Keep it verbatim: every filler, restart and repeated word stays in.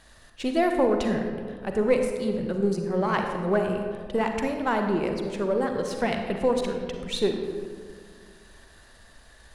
She therefore returned, at the risk even of losing her life in the way, to that train of ideas which her relentless friend had forced her to pursue.